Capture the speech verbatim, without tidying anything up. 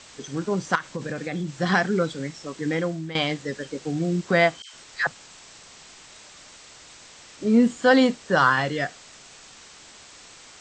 ci ho voluto un sacco per organizzarlo, ci ho messo più o meno un mese perché comunque in solitaria.